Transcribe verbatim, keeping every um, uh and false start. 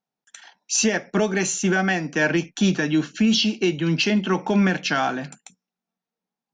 Si è progressivamente arricchita di uffici e di un centro commerciale.